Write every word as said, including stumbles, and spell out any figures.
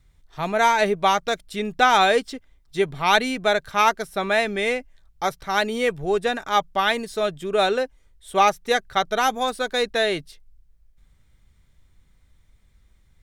हमरा एहि बातक चिन्ता अछि जे भारी बरखाक समयमे स्थानीय भोजन आ पानिसँ जुड़ल स्वास्थ्यक खतरा भऽ सकैत अछि।